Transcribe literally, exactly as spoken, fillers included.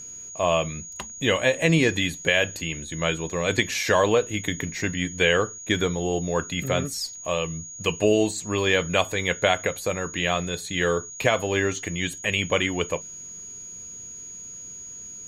Um, you know, any of these bad teams, you might as well throw. I think Charlotte, he could contribute there, give them a little more defense. Mm-hmm. Um, the Bulls really have nothing at backup center beyond this year. Cavaliers can use anybody with a